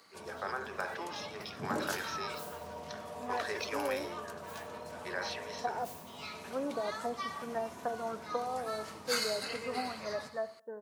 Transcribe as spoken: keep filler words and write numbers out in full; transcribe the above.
Il y a pas mal de bateaux aussi qui vont à traverser entre Évian et, et la Suisse. Ah, oui, bah après, si tu mets ça dans le port, euh, il est assez grand, il y a la place. Euh...